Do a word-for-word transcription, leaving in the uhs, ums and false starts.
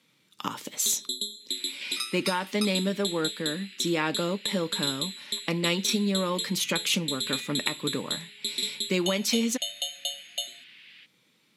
office. They got the name of the worker, Diego Pilco, a nineteen-year-old construction worker from Ecuador. They went to his